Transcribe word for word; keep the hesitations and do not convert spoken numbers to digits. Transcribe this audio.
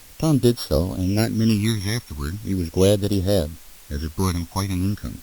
Tom did so, and not many years afterward he was glad that he had, as it brought him quite an income.